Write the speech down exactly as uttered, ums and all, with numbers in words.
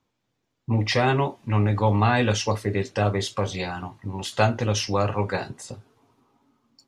Luciano non negò mai la sua fedeltà a Vespasiano, nonostante la sua arroganza.